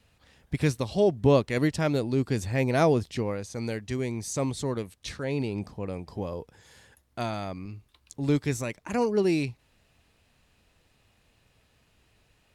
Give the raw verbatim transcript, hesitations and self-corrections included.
Because the whole book, every time that Luke is hanging out with Joruus and they're doing some sort of training, quote unquote, um, Luke is like, I don't really,